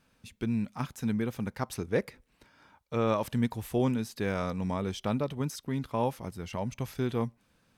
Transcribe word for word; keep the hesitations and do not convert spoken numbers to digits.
Ich bin acht Zentimeter von der Kapsel weg. Äh, auf dem Mikrofon ist der normale Standard-Windscreen drauf, also der Schaumstofffilter.